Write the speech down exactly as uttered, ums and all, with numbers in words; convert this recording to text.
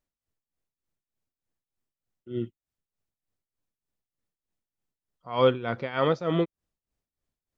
مم. هقول لك يعني مثلا ممكن